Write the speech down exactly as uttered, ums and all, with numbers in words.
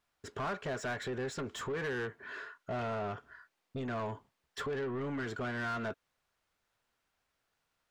this podcast, actually, there's some Twitter, uh, you know, Twitter rumors going around that